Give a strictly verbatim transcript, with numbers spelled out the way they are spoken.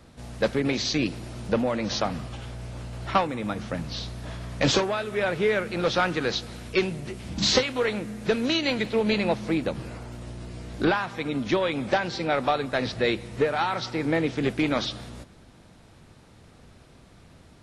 that we may see the morning sun. How many, my friends? And so while we are here in Los Angeles, in savoring the meaning, the true meaning of freedom, laughing, enjoying, dancing our Valentine's Day, there are still many Filipinos